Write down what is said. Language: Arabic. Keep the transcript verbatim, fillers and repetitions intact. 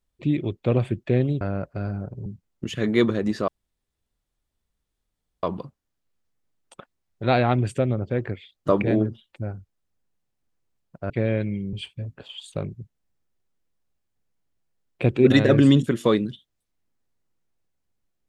والطرف التاني آه آه مش هتجيبها دي، صعبة. لا يا عم استنى، انا فاكر طب كانت، قول. كان مش فاكر، استنى. كانت ايه مدريد آه، قابل مين في الفاينل؟